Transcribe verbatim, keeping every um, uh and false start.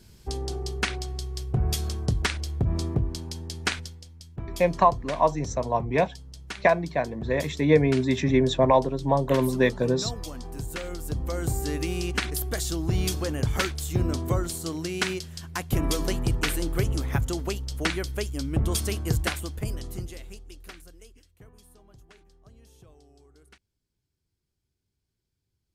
Hem tatlı, az insan olan bir yer. Kendi kendimize işte yemeğimizi, içeceğimizi falan alırız, mangalımızı da yakarız.